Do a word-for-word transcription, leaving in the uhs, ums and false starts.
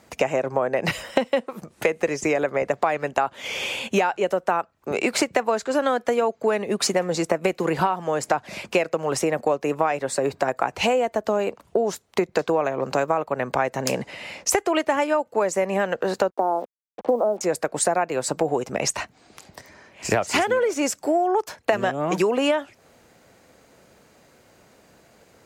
pitkähermoinen Petri siellä meitä paimentaa. Ja, ja tota, yksi sitten voisiko sanoa, että joukkueen yksi tämmöisistä veturihahmoista kertoi mulle siinä, kun oltiin vaihdossa yhtä aikaa, että hei, että toi uusi tyttö tuolla, jolla on toi valkoinen paita, niin se tuli tähän joukkueeseen ihan tota, sun ansiosta, kun sä radiossa puhuit meistä. Hän siis... oli siis kuullut, tämä no. Julia.